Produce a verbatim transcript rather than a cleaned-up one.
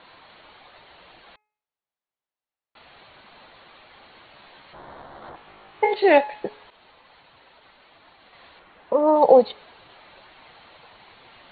但是，嗯，我觉